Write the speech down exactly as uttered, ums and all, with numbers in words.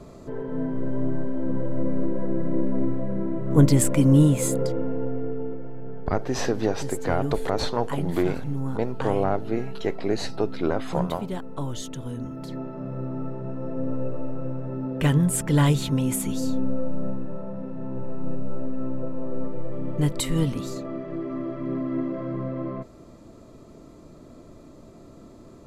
und es genießt. Πάτησε βιαστικά το πράσινο κουμπί, μην προλάβει και κλείσει το τηλέφωνο. Ganz gleichmäßig. Natürlich.